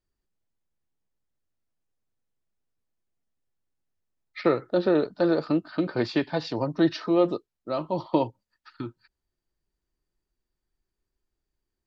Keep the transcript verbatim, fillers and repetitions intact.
是，但是但是很很可惜，他喜欢追车子，然后